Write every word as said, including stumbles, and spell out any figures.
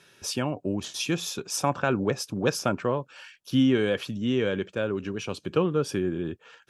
au C I U S Central West, West Central, qui est euh, affilié à l'hôpital au Jewish Hospital. Là, c'est